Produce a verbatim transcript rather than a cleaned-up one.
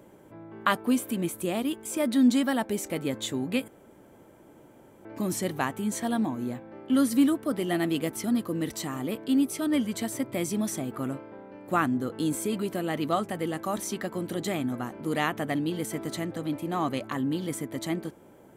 A questi mestieri si aggiungeva la pesca di acciughe, conservati in salamoia. Lo sviluppo della navigazione commerciale iniziò nel diciassettesimo secolo, quando, in seguito alla rivolta della Corsica contro Genova, durata dal millesettecentoventinove al millesettecentotrenta,